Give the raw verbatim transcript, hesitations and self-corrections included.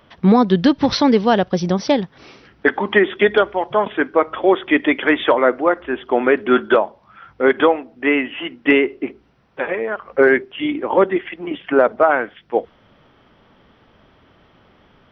moins de deux pour cent des voix à la présidentielle. Écoutez, ce qui est important, c'est pas trop ce qui est écrit sur la boîte, c'est ce qu'on met dedans. Euh, donc des idées claires euh, qui redéfinissent la base pour